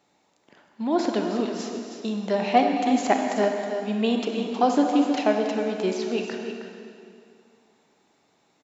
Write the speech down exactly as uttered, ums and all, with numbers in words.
Most of the routes in the Handy sector remained in positive territory this week.